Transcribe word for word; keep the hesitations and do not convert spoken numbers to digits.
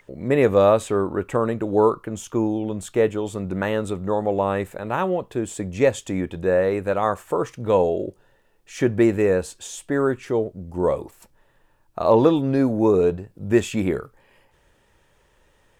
Many of us are returning to work and school and schedules and demands of normal life, and I want to suggest to you today that our first goal should be this: spiritual growth. A little new wood this year.